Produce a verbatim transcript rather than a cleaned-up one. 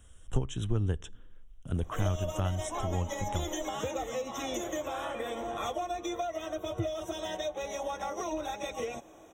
Torches were lit, and the crowd advanced towards the dock. I wanna give a round of applause all of the way you wanna rule like a king.